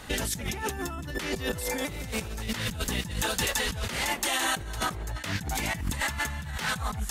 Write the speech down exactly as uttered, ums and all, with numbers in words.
Digital, digital screen. Digital, digital, digital, get down, get down.